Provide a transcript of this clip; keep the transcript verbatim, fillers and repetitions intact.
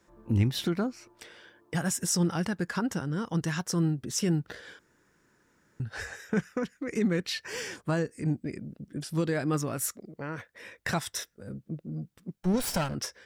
Nimmst du das? Ja, das ist so ein alter Bekannter, ne? Und der hat so ein bisschen Image, weil in, es wurde ja immer so als äh, Kraft äh, boosternd